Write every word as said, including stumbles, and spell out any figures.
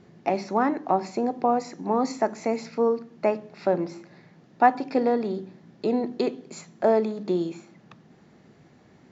As one of Singapore's most successful tech firms, particularly in its early days.